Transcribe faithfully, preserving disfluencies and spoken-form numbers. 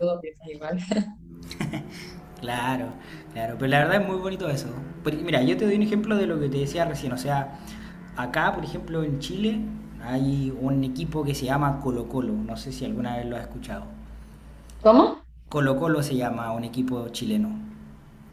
todo piensas igual. Claro, claro, pero la verdad es muy bonito eso. Porque, mira, yo te doy un ejemplo de lo que te decía recién, o sea, acá, por ejemplo, en Chile hay un equipo que se llama Colo Colo, no sé si alguna vez lo has escuchado. ¿Cómo? Colo Colo se llama un equipo chileno.